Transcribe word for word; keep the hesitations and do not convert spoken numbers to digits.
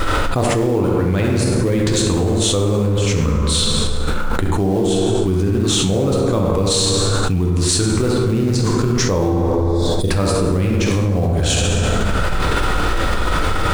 After all, it remains the greatest of all solo instruments, because within the smallest compass and with the simplest means of control, it has the range of an orchestra.